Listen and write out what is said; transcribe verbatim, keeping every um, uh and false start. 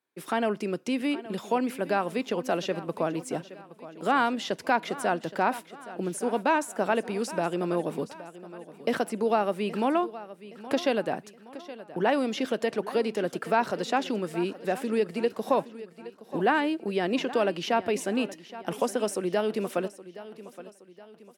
מבחן האולטימטיבי לכל מפלגה ערבית שרוצה לשבת בקואליציה. רע"מ שתקה כשצה"ל תקף, ומנסור עבאס קרא לפיוס בערים המעורבות. איך הציבור הערבי יגמול לו? קשה לדעת. אולי הוא ימשיך לתת לו קרדיט על התקווה החדשה שהוא מביא, ואפילו יגדיל את כוחו. אולי הוא יעניש אותו על הגישה הפייסנית, על חוסר הסולידריות עם הפלסטינים.